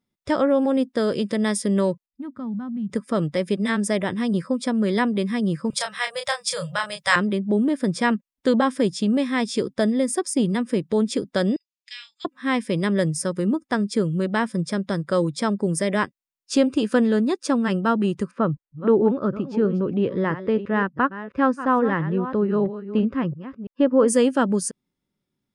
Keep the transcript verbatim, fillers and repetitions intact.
Theo Euromonitor International, nhu cầu bao bì thực phẩm tại Việt Nam giai đoạn hai nghìn không trăm mười lăm đến hai nghìn không trăm hai mươi tăng trưởng ba mươi tám đến bốn mươi phần trăm, từ ba phẩy chín mươi hai triệu tấn lên xấp xỉ năm phẩy bốn triệu tấn, cao gấp hai phẩy năm lần so với mức tăng trưởng mười ba phần trăm toàn cầu trong cùng giai đoạn. Chiếm thị phần lớn nhất trong ngành bao bì thực phẩm, đồ uống ở thị trường nội địa là Tetra Pak, theo sau là New Toyo, Tín Thành, Hiệp hội Giấy và Bột